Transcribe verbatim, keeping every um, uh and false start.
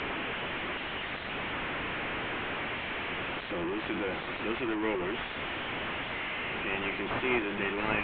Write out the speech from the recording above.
So those are the those are the rollers, and you can see that they line